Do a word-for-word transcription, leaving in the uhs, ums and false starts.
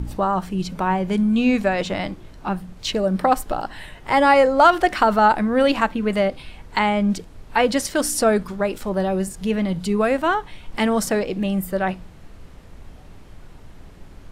It's worthwhile for you to buy the new version of Chill and Prosper. And I love the cover. I'm really happy with it. And I just feel so grateful that I was given a do-over. And also it means that I